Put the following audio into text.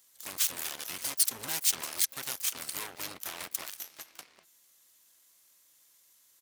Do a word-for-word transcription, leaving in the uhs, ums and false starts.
functionality helps to maximize production of your wind power platform.